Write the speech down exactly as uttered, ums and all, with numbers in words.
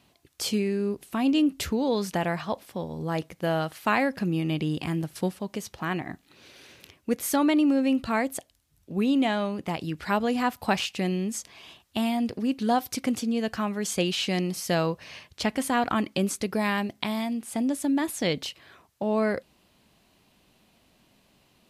to finding tools that are helpful, like the FIRE community and the Full Focus Planner. With so many moving parts, we know that you probably have questions, and we'd love to continue the conversation. So check us out on Instagram and send us a message, or